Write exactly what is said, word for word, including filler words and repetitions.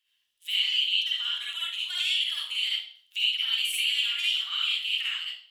வேலையை வீட்டுல பாக்குறப்போ நிம்மதியா இருக்க முடியல. வீட்டு வேலையை செய்யறதுனால என் மாமியார் கேட்கறாங்க.